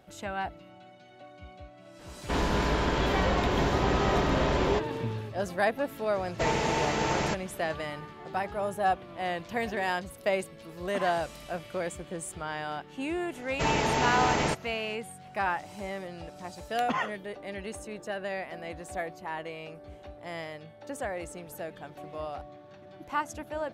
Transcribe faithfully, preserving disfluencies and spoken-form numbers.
show up. It was right before one thirty, one twenty-seven. The bike rolls up and turns around, his face lit up, of course, with his smile. Huge radiant smile on his face. Got him and Pastor Philip inter introduced to each other, and they just started chatting and just already seemed so comfortable. Pastor Philip